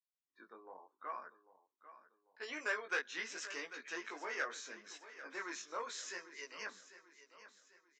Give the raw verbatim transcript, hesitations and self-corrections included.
to the law of God. And you know that Jesus came to take away our sins, and there is no sin in him.